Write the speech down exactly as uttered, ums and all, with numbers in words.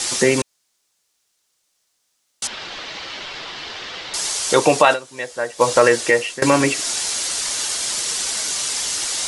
tem... Eu comparando com minha cidade, Fortaleza, que é extremamente...